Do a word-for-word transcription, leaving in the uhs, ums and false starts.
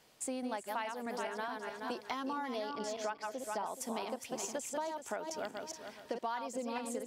Seen like Pfizer or Moderna, the mRNA instructs the cell to make a piece of the spike protein. The body's immune system